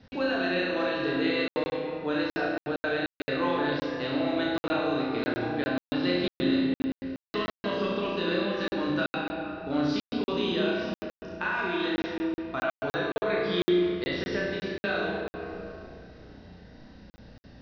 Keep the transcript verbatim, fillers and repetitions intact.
puede haber errores de dedo, puede, puede haber errores en un momento dado de que la copia no es legible. Entonces nosotros debemos de contar con cinco días hábiles para poder corregir ese certificado